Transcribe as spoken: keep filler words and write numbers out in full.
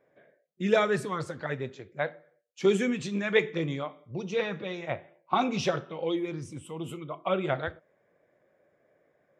İlavesi varsa kaydedecekler. Çözüm için ne bekleniyor? Bu C H P'ye hangi şartta oy verirsin sorusunu da arayarak